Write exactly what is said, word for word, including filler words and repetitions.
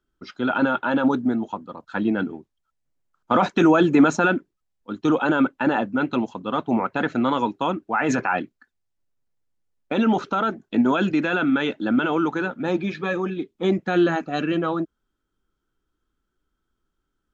مشكله، انا انا مدمن مخدرات خلينا نقول. فرحت لوالدي مثلا، قلت له انا انا ادمنت المخدرات ومعترف ان انا غلطان وعايز اتعالج. كان المفترض ان والدي ده لما ي... لما انا اقول له كده ما يجيش بقى يقول لي انت اللي هتعرنا وانت